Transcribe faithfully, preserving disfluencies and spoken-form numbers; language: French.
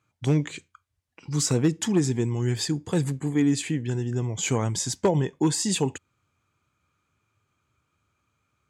Donc, vous savez, tous les événements U F C ou presque, vous pouvez les suivre bien évidemment sur R M C Sport, mais aussi sur le